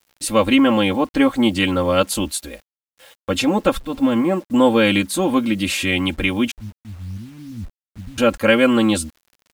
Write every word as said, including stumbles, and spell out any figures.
во время моего трехнедельного отсутствия. Почему-то в тот момент новое лицо, выглядящее непривычно, же откровенно не